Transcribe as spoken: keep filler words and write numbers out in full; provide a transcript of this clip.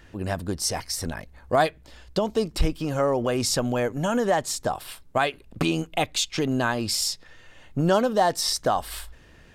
We're going to have good sex tonight, right? Don't think taking her away somewhere, none of that stuff, right? Being extra nice, none of that stuff